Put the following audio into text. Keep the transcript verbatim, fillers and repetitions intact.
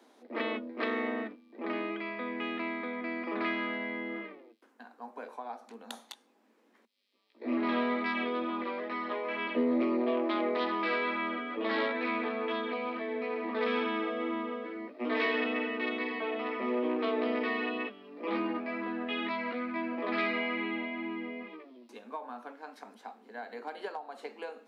ลองเปิดคอรัสดูนะครับเสียงก็ออกมาค่อนข้างฉ่ำๆใช่ได้เดี๋ยวคราวนี้จะลองมาเช็คเรื่อง